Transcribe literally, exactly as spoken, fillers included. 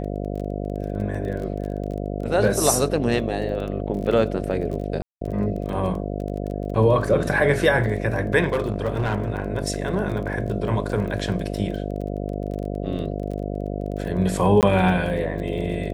فاهم يعني بس عارف في بس اللحظات المهمه يعني القنبله تنفجر وبتاع. مم، اه هو اكتر اكتر حاجه فيه عج... كانت عجباني برضو الدراما. انا عن عن نفسي انا انا بحب الدراما اكتر من اكشن بكتير، امم فاهمني. فهو يعني